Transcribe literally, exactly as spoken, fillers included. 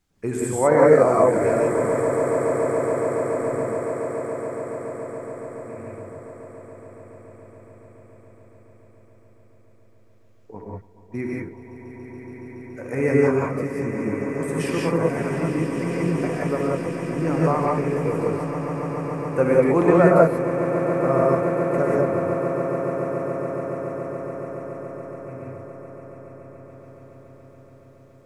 الصغير ده ابيض. دي هي اللي حطيت بص الشوربه ليها طعم كده. طب تقول لي بقى.